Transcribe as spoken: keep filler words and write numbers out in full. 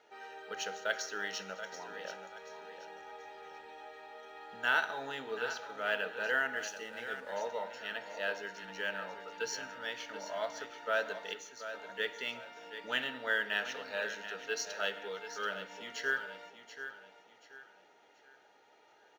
which affects the region of Columbia. Not only will this provide a better understanding of all volcanic hazards in general, but this information will also provide the basis for predicting when and where natural hazards of this type will occur in the future.